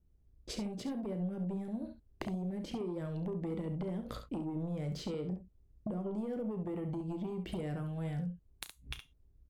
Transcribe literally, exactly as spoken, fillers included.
Ceng cabit ma bino, pii ma tye i yamo bedo adek i wi mia acel, dok lyero bedo digiri pyera angwen.